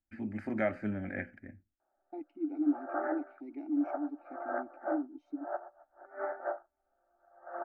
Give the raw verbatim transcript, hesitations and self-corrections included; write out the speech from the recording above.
بالفرجة على الفيلم من الآخر يعني. اكيد انا معاك. اقول لك حاجه، انا مش عاوز اضحك عليك، انا بص لي